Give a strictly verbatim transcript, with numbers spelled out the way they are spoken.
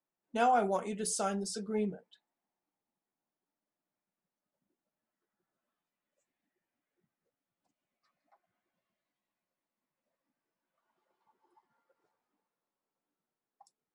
Now I want you to sign this agreement.